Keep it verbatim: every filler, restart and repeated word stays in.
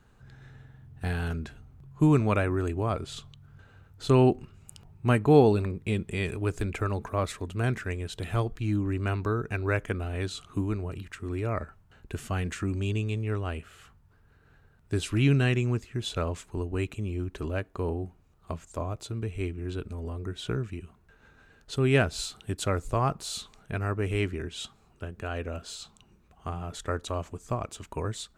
and who and what I really was. So my goal in, in, in with Internal Crossroads Mentoring is to help you remember and recognize who and what you truly are, to find true meaning in your life. This reuniting with yourself will awaken you to let go of thoughts and behaviors that no longer serve you. So yes, it's our thoughts and our behaviors that guide us. Uh, starts off with thoughts, of course.